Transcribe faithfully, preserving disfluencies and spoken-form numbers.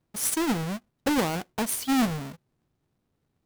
assume or assume.